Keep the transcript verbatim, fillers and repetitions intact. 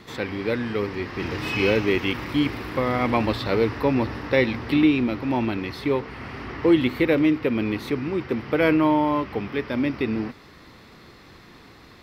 Saludarlos desde la ciudad de Arequipa. Vamos a ver cómo está el clima, cómo amaneció. Hoy ligeramente amaneció muy temprano, completamente nublado.